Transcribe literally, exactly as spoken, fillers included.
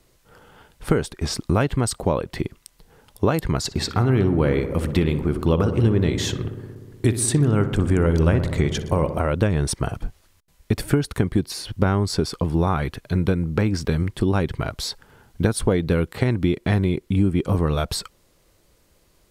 First is lightmass quality. Lightmass is an unreal way of dealing with global illumination. It's similar to Vireye light cage or Aradian's map. It first computes bounces of light and then bakes them to light maps. That's why there can't be any U V overlaps.